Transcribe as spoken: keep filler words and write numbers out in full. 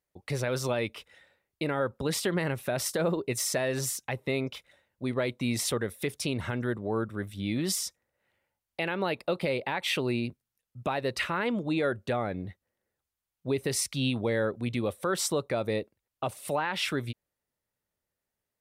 because I was like, in our Blister Manifesto, it says, I think we write these sort of fifteen hundred word reviews. And I'm like, okay, actually, by the time we are done with a ski where we do a first look of it, a flash review,